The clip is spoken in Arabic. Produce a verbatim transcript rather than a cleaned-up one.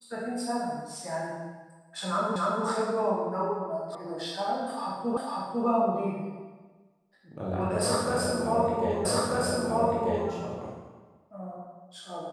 ثلاثين سنة بس يعني عشان عنده عنده خبرة ومن أول ما كده اشتغل فحطوه فحطوه بقى مدير يعني. لا، لا، هتبقى وللأسف بس إن هتبقى برضه نتيجة للأسف بس إن هتبقى نتيجة إن برضه شاء الله. آه، إن شاء الله.